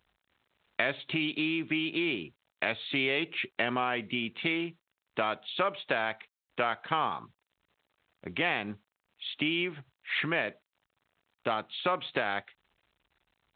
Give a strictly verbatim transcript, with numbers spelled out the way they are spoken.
S T E V E S C H M I D T dot substack dot com. Again, Steve Schmidt dot substack